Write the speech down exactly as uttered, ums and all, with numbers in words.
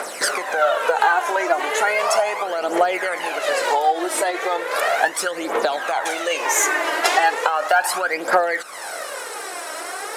Get the, the athlete on the tray and table, let him lay there, and he would just hold the sacrum until he felt that release. And uh, that's what encouraged